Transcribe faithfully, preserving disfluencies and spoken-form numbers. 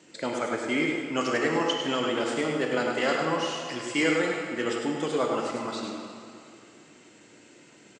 que vamos a recibir, nos veremos en la obligación de plantearnos el cierre de los puntos de vacunación masiva.